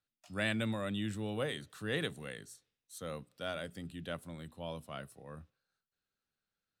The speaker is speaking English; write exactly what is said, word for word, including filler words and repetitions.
random or unusual ways, creative ways. So that I think you definitely qualify for.